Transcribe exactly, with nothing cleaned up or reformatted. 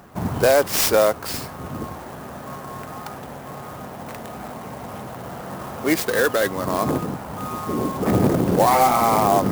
That sucks. At least the airbag went off. Wow.